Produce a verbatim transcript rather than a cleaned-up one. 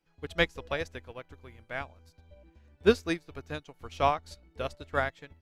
which makes the plastic electrically imbalanced. This leaves the potential for shocks, dust attraction,